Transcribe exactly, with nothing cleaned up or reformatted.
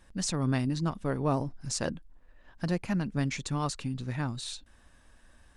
"Mister Romaine is not very well," I said, "and I cannot venture to ask you into the house."